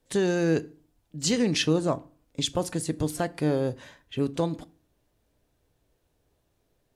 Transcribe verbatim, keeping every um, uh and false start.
te dire une chose, et je pense que c'est pour ça que j'ai autant de